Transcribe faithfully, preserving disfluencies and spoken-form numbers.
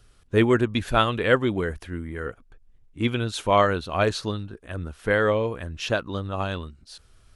They were to be found everywhere through Europe, even as far as Iceland and the Faroe and Shetland Islands.